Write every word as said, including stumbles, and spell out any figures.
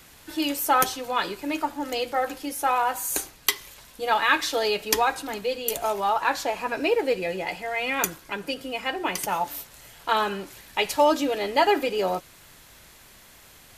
Barbecue sauce you want. You can make a homemade barbecue sauce. You know, actually, if you watch my video, oh, well, actually, I haven't made a video yet. Here I am. I'm thinking ahead of myself. Um, I told you in another video